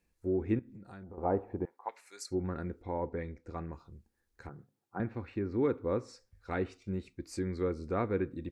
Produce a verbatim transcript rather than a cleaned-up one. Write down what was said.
wo hinten ein Bereich für den Kopf ist, wo man eine Powerbank dran machen kann. Einfach hier so etwas reicht nicht, beziehungsweise da werdet ihr die